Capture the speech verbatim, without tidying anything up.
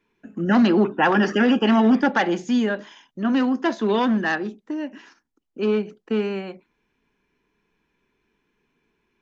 No me gusta, bueno, se ve que tenemos gustos parecidos, no me gusta su onda, ¿viste? Este,